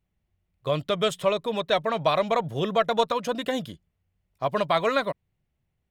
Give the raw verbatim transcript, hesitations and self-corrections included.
ଗନ୍ତବ୍ୟ ସ୍ଥଳକୁ ମୋତେ ଆପଣ ବାରମ୍ବାର ଭୁଲ୍ ବାଟ ବତାଉଛନ୍ତି କାହିଁକି? ଆପଣ ପାଗଳ ନା କ'ଣ?